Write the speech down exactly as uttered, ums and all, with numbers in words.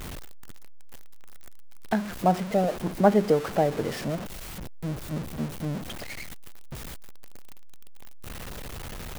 あ、混ぜちゃう、混ぜておくタイプですね。うんうんうんうん。